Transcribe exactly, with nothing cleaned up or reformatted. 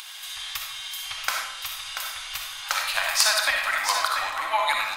Okay, so it's been pretty well recorded, but what we're going to